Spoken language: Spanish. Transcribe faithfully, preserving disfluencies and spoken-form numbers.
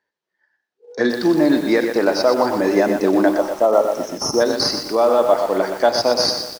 El túnel vierte las aguas mediante una cascada artificial situada bajo las casas